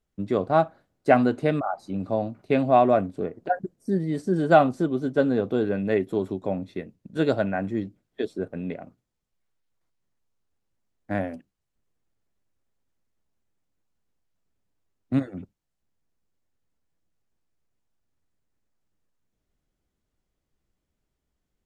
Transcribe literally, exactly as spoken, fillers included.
研究，他讲的天马行空、天花乱坠，但是事实事实上是不是真的有对人类做出贡献，这个很难去确实衡量。哎，嗯，